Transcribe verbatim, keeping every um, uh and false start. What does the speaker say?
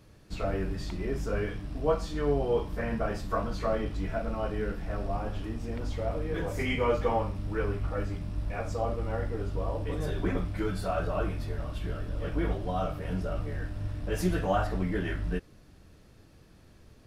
Australia this year. So what's your fan base from Australia? Do you have an idea of how large it is in Australia? Like, are you guys going really crazy outside of America as well? It's a, we have a good sized audience here in Australia. Like, we have a lot of fans down here. And it seems like the last couple of years they